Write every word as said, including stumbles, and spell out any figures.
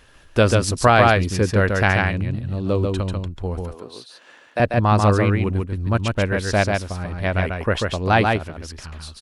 Doesn't surprise me, said D'Artagnan in a low tone to Porthos. That Mazarin would have been much better satisfied had I crushed the life out of his counsel.